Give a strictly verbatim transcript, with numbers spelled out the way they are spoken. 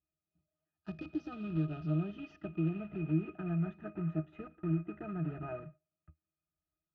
Aquest és el millor dels elogis que podem atribuir a la nostra concepció política medieval.